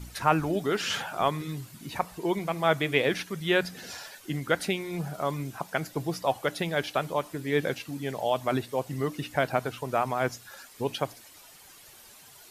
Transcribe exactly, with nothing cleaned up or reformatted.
total logisch. Ähm, ich habe irgendwann mal B W L studiert in Göttingen, ähm, habe ganz bewusst auch Göttingen als Standort gewählt, als Studienort, weil ich dort die Möglichkeit hatte, schon damals Wirtschafts